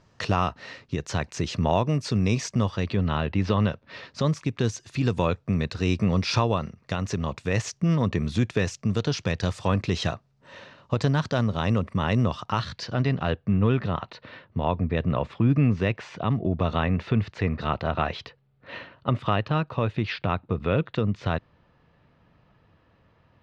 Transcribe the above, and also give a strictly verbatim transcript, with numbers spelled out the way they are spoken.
Klar, hier zeigt sich morgen zunächst noch regional die Sonne. Sonst gibt es viele Wolken mit Regen und Schauern. Ganz im Nordwesten und im Südwesten wird es später freundlicher. Heute Nacht an Rhein und Main noch acht, an den Alpen null Grad. Morgen werden auf Rügen sechs, am Oberrhein fünfzehn Grad erreicht. Am Freitag häufig stark bewölkt und Zeit